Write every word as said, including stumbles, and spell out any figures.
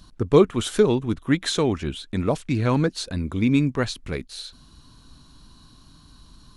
The boat was filled with Greek soldiers in lofty helmets and gleaming breastplates.